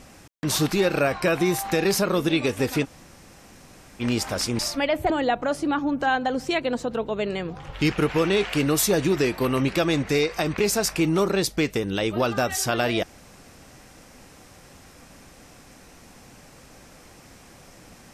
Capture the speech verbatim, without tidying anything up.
En su tierra, Cádiz, Teresa Rodríguez defiende feministas. Merecemos en la próxima Junta de Andalucía que nosotros gobernemos. Y propone que no se ayude económicamente a empresas que no respeten la igualdad salarial.